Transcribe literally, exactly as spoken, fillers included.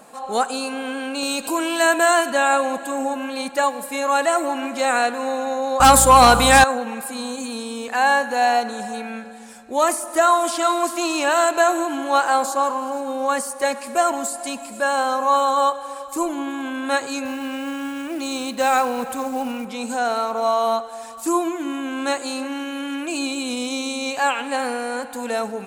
وإني كلما دعوتهم لتغفر لهم جعلوا أصابعهم في آذانهم واستغشوا ثيابهم وأصروا واستكبروا استكبارا ثم إني دعوتهم جهارا ثم إني أعلنت لهم